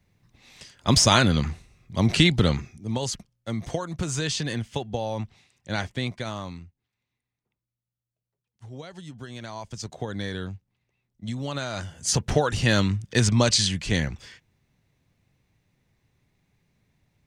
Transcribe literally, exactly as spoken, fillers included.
I'm signing him. I'm keeping him. The most important position in football, and I think um, whoever you bring in an offensive coordinator, you want to support him as much as you can.